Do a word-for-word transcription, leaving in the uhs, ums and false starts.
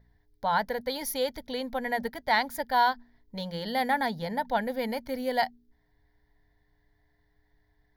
பாத்திரத்தையும் சேர்த்து clean பண்ணுனதுக்கு thanks அக்கா. நீங்க இல்லன்னா நான் என்ன பண்ணுவேன்னே தெரியல.